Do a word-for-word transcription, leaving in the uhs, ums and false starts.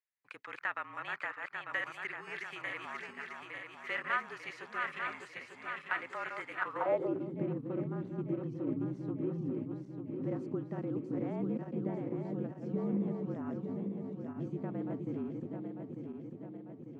che portava moneta da distribuirsi nelle mosche, fermandosi sotto le finestre, alle porte dei coverelli, per informarsi dei bisogni sovessi, per ascoltare le querele e dare consolazioni e coraggio. Visitava Emma Teresa.